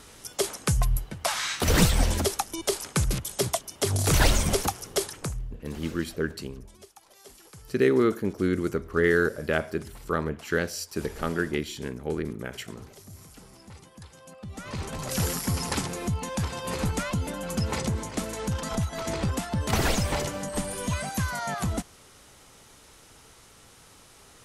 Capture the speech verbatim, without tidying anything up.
and Hebrews thirteen. Today we will conclude with a prayer adapted from an address to the congregation in holy matrimony.